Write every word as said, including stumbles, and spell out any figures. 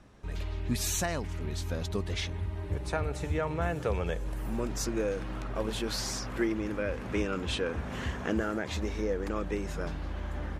who sailed through his first audition. You're a talented young man, Dominic. Months ago, I was just dreaming about being on the show, and now I'm actually here in Ibiza.